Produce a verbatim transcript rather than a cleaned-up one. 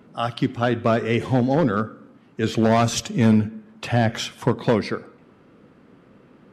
occupied by a homeowner is lost in tax foreclosure.